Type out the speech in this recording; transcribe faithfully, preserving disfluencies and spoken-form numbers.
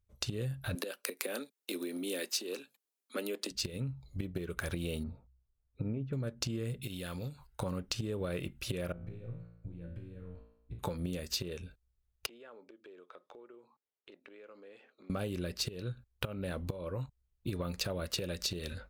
tye adek keken i wi mia acel ma nyuto ceng bibedo ka ryeny. Ng'ico ma tye i yamo kono tye wa i pyerabiro wi abiro i kom mia acel. Ki yamo bibedo ka kodo i dwiro me mail acel tonne aboro i wang cawa acel acel.